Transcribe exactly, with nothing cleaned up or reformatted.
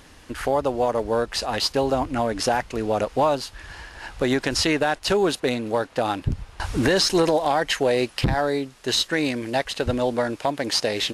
For the waterworks, I still don't know exactly what it was, but you can see that too is being worked on. This little archway carried the stream next to the Millburn pumping station.